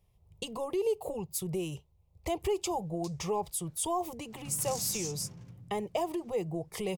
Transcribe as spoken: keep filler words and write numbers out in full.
E go really cool today. Temperature go drop to twelve degrees Celsius and everywhere go clear